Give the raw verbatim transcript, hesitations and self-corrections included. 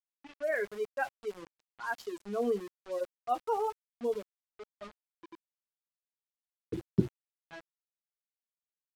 Where when he got you know, flashes knowing for a moment.